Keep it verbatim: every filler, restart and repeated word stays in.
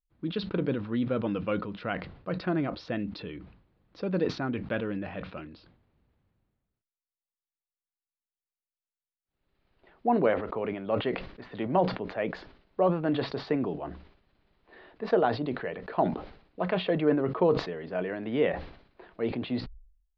We just put a bit of reverb on the vocal track by turning up Send two, so that it sounded better in the headphones. One way of recording in Logic is to do multiple takes rather than just a single one. This allows you to create a comp, like I showed you in the record series earlier in the year, where you can choose